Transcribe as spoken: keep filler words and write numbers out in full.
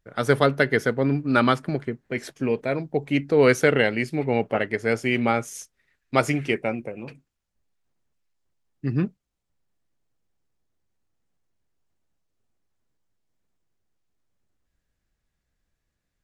Hace falta que sepan un- nada más como que explotar un poquito ese realismo como para que sea así más, más inquietante, ¿no? Ujú.